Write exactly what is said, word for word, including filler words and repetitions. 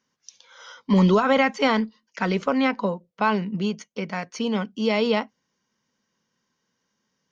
Mundu aberatsean, Kaliforniako Palm Beach eta Chinon ia-ia